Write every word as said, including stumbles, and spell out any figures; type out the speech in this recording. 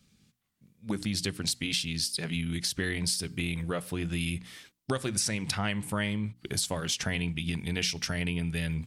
with these different species, have you experienced it being roughly the roughly the same time frame as far as training, begin initial training, and then